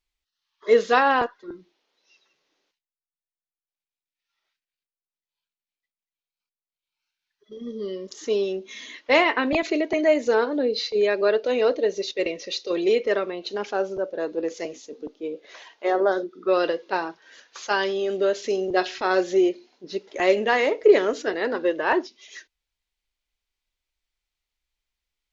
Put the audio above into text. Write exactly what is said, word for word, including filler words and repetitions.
Exato. Uhum, sim. É, a minha filha tem dez anos e agora eu tô em outras experiências. Estou literalmente na fase da pré-adolescência, porque ela agora tá saindo assim da fase de ainda é criança, né, na verdade.